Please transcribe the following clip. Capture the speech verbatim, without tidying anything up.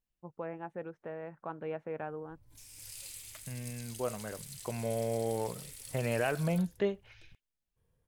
¿O pueden hacer ustedes cuando ya se gradúan? Mm, bueno, mira, como generalmente